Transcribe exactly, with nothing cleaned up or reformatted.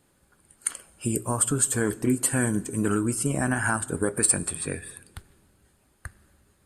He also served three terms in the Louisiana House of Representatives.